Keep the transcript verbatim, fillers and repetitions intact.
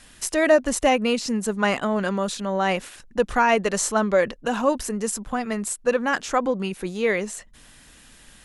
stirred up the stagnations of my own emotional life, the pride that has slumbered, the hopes and disappointments that have not troubled me for years.